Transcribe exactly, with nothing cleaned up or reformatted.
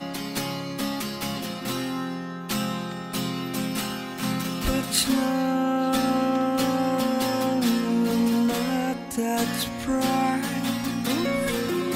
It's not that's bright.